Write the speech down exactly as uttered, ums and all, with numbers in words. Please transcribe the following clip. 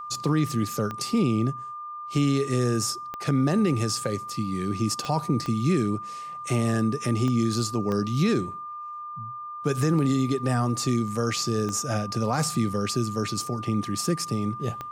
three through thirteen, he is commending his faith to you. He's talking to you, and and he uses the word you. But then when you get down to verses, uh, to the last few verses, verses fourteen through sixteen, yeah.